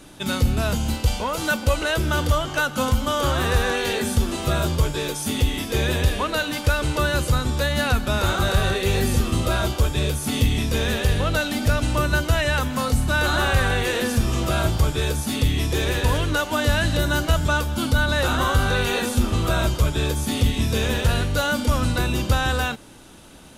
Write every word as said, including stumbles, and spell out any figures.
nanga on a problème mamoka Congo Yesu ba ko décider on a likambo ya santé ya bana Yesu ba ko décider on a likambo nanga ya mosala Yesu ba ko décider on a voyage nanga partout dans le monde Yesu ba ko décider ata mona libala